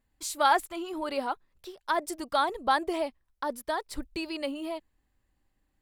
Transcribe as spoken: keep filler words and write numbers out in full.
ਵਿਸ਼ਵਾਸ ਨਹੀਂ ਹੋ ਰਿਹਾ ਕੀ ਅੱਜ ਦੁਕਾਨ ਬੰਦ ਹੈ। ਅੱਜ ਤਾਂ ਛੁੱਟੀ ਵੀ ਨਹੀਂ ਹੈ।